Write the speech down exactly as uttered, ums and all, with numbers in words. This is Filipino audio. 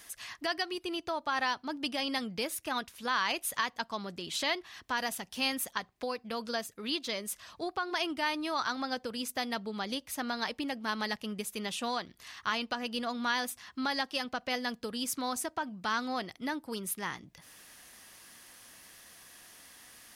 Gagamitin ito para magbigay ng discount flights at accommodation para sa Cairns at Port Douglas regions upang maengganyo ang mga turista na bumalik sa mga ipinagmamalaking destinasyon. Ayon pa kay Ginoong Miles, malaki ang papel ng turismo sa pagbangon ng Queensland.